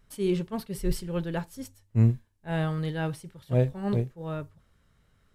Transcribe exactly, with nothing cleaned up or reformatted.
c'est, je pense que c'est aussi le rôle de l'artiste. Mmh. Euh, on est là aussi pour surprendre, ouais, ouais. pour, pour